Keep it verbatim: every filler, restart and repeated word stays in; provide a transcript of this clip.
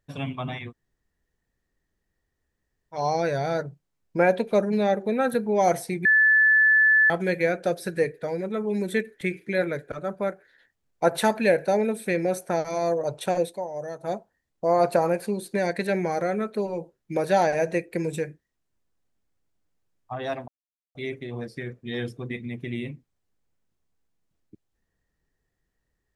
Run बनाई हो। हाँ यार, मैं तो करुण नायर को ना, जब वो आरसीबी अब मैं गया तब से देखता हूँ। मतलब वो मुझे ठीक प्लेयर लगता था, पर अच्छा प्लेयर था, मतलब फेमस था और अच्छा उसका ऑरा था। और अचानक से उसने आके जब मारा ना, तो मजा आया देख के मुझे। हाँ यार, ये कि वैसे प्लेयर्स को देखने के लिए